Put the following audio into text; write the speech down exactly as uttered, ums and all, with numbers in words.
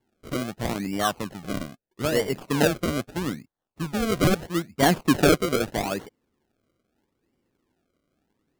turn the time in the offensive zone. Right. It's the most on the team. He's doing his absolute best to take it with five.